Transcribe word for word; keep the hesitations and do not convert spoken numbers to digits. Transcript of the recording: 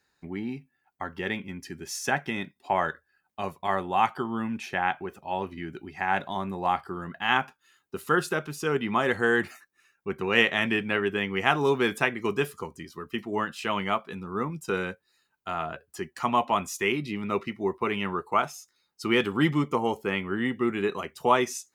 We are getting into the second part of our locker room chat with all of you that we had on the Locker Room app. The first episode you might have heard with the way it ended and everything, we had a little bit of technical difficulties where people weren't showing up in the room to uh, to come up on stage, even though people were putting in requests. So we had to reboot the whole thing. We rebooted it like twice.